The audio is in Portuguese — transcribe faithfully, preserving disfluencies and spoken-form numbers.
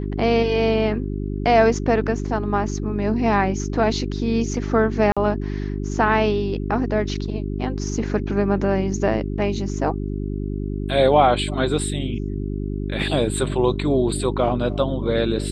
É, é, eu espero gastar no máximo mil reais. Tu acha que se for vela, sai ao redor de quinhentos, se for problema da, da, da injeção? É, eu acho, mas assim, é, você falou que o seu carro não é tão velho assim.